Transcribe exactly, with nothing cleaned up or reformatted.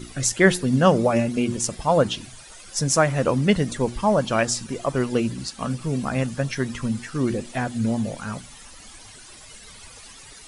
I scarcely know why I made this apology, since I had omitted to apologize to the other ladies on whom I had ventured to intrude at abnormal hours.